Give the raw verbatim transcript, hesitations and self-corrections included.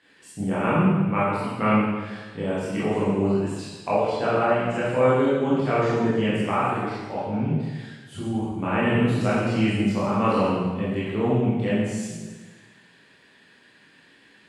Ja, Markus Diekmann, der C D O von Mose, ist auch dabei in dieser Folge. Und ich habe schon mit Jens Bartel gesprochen zu meinen und zu seinen Thesen zur Amazon-Entwicklung. Jens